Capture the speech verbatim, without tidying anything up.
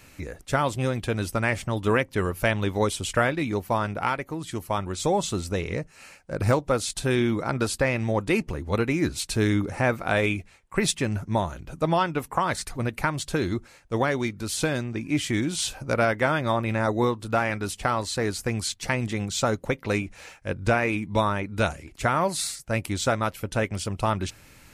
Yeah. Charles Newington is the National Director of Family Voice Australia. You'll find articles, you'll find resources there that help us to understand more deeply what it is to have a Christian mind, the mind of Christ, when it comes to the way we discern the issues that are going on in our world today. And as Charles says, things changing so quickly uh, day by day. Charles, thank you so much for taking some time to